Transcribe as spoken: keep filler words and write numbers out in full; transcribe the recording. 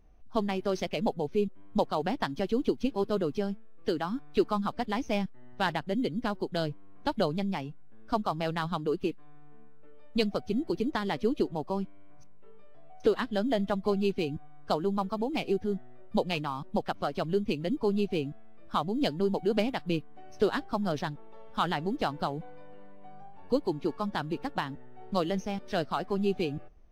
Hôm nay tôi sẽ kể một bộ phim, một cậu bé tặng cho chú chuột chiếc ô tô đồ chơi. Từ đó, chuột con học cách lái xe và đạt đến đỉnh cao cuộc đời, tốc độ nhanh nhạy, không còn mèo nào hòng đuổi kịp. Nhân vật chính của chúng ta là chú chuột mồ côi. Stuart lớn lên trong cô nhi viện, cậu luôn mong có bố mẹ yêu thương. Một ngày nọ, một cặp vợ chồng lương thiện đến cô nhi viện. Họ muốn nhận nuôi một đứa bé đặc biệt. Stuart không ngờ rằng họ lại muốn chọn cậu. Cuối cùng chuột con tạm biệt các bạn, ngồi lên xe rời khỏi cô nhi viện.